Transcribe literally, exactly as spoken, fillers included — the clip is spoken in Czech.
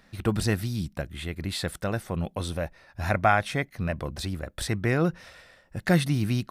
jich dobře ví, takže když se v telefonu ozve Hrbáček nebo dříve Přibyl, každý ví,